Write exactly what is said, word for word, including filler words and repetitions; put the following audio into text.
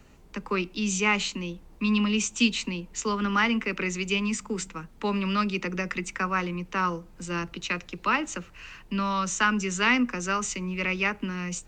Такой изящный, минималистичный, словно маленькое произведение искусства. Помню, многие тогда критиковали металл за отпечатки пальцев, но сам дизайн казался невероятно